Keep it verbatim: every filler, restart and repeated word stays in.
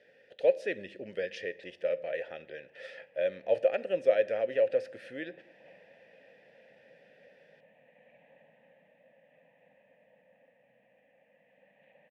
trotzdem nicht umweltschädlich dabei handeln. Ähm, auf der anderen Seite habe ich auch das Gefühl,